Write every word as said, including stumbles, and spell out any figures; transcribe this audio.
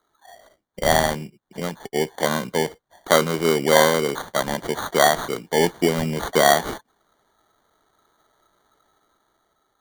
and you know, both, parent, both partners are aware there's financial stress, they're both dealing with stress.